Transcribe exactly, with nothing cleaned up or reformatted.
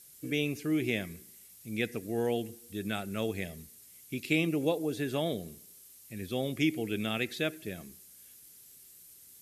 being through him, and yet the world did not know him. He came to what was his own, and his own people did not accept him.